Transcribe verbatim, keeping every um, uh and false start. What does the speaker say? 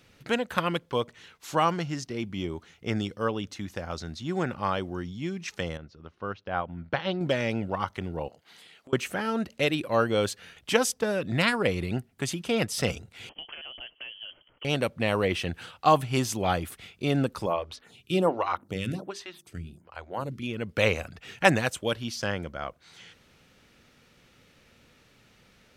been a comic book from his debut in the early two thousands. You and I were huge fans of the first album, Bang Bang Rock and Roll, which found Eddie Argos just uh, narrating, because he can't sing, stand-up narration of his life in the clubs, in a rock band. That was his dream. I want to be in a band. And that's what he sang about.